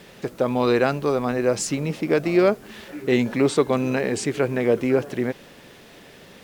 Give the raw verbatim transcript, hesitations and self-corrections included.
Se está moderando de manera significativa e incluso con eh, cifras negativas trimestrales.